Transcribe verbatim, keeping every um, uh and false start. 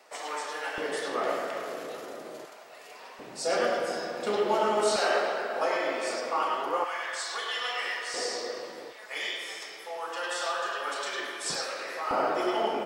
Seventh to one oh seven, ladies upon romance, Whitney Liggins. Eighth for Judge Sargent was two seventy-five. The only